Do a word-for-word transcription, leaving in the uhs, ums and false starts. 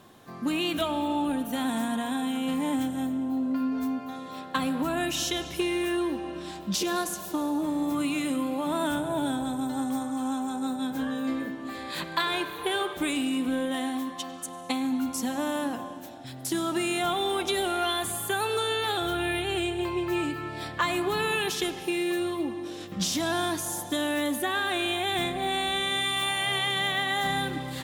With all that I am, I worship you just for who you are. I feel privileged to enter, to behold your awesome glory. I worship you just as I am.